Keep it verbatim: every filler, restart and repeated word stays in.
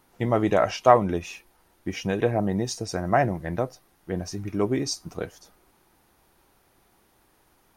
Immer wieder erstaunlich, wie schnell der Herr Minister seine Meinung ändert, wenn er sich mit Lobbyisten trifft.